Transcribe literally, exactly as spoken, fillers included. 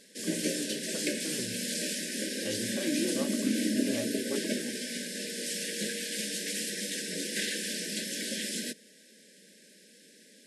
É isso aí, nossa, curti, né? Depois